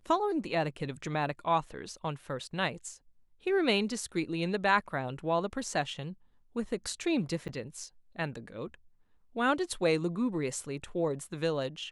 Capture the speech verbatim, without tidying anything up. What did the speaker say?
Following the etiquette of dramatic authors on first nights, he remained discreetly in the background while the procession, with extreme diffidence, and the goat, wound its way lugubriously towards the village.